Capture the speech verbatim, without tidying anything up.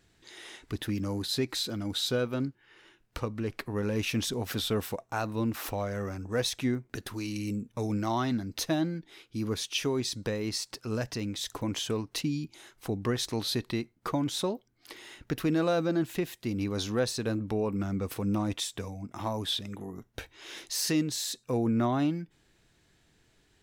Between oh six and oh seven, Public Relations Officer for Avon Fire and Rescue. Between oh nine and ten, he was Choice-Based Lettings Consultee for Bristol City Council. Between eleven and fifteen, he was Resident Board Member for Nightstone Housing Group. Since oh nine,